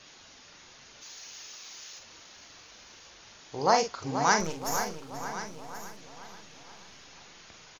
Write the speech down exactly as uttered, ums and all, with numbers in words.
Лайк маме.